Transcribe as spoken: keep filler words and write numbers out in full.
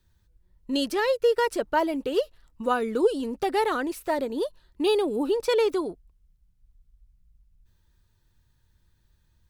నిజాయితీగా చెప్పాలంటే, వాళ్ళు ఇంతగా రాణిస్తారని నేను ఊహించలేదు.